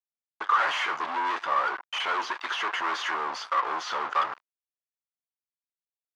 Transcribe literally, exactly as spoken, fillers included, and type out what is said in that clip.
The crash of the U F O shows that extraterrestrials are also vulnerable.